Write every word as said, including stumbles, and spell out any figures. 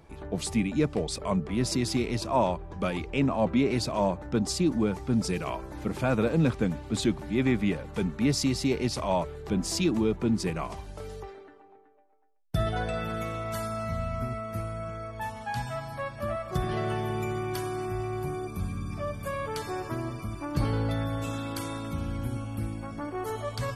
of stuur die e-pos aan b c c s a by n a b s a punt co punt z a. Vir verdere inligting besoek w w w punt b c c s a punt co punt z a.